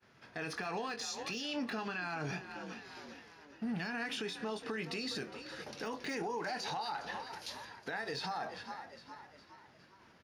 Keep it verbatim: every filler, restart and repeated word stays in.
And it's got all that steam coming out of it. Mm, that actually smells pretty decent. Okay, whoa, that's hot. That is hot.